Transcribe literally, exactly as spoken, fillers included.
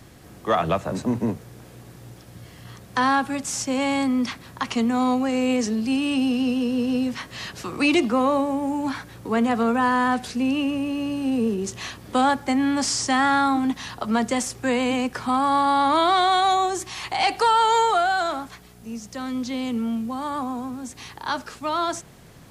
Great, I love that song. I pretend I can always leave, free to go whenever I please. But then the sound of my desperate calls echo off these dungeon walls I've crossed.